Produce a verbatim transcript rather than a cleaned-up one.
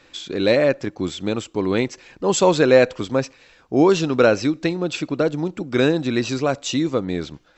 elétricos, menos poluentes, não só os elétricos, mas hoje no Brasil tem uma dificuldade muito grande, legislativa mesmo.